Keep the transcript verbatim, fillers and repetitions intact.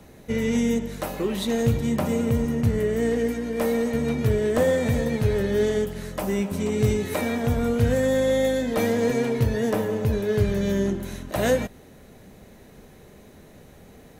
روژه gider deki